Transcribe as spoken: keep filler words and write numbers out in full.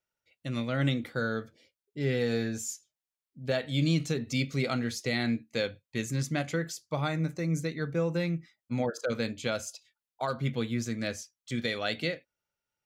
in the learning curve is that you need to deeply understand the business metrics behind the things that you're building, more so than just, are people using this? Do they like it?